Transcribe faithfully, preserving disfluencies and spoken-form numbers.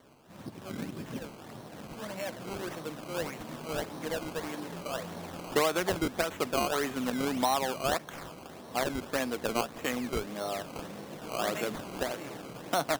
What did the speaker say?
two and a half years of employees before I can get everybody into the site. So are they going to test the batteries in the new Model X? I understand that they're not changing uh, uh, the...